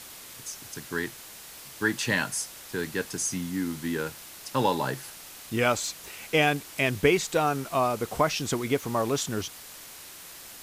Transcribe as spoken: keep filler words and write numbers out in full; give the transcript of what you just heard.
it's, it's a great, great chance to get to see you via Telelife. Yes. And, and based on uh, the questions that we get from our listeners,